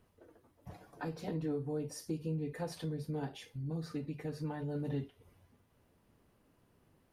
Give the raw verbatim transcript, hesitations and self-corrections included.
I tend to avoid speaking to customers much, mostly because of my limited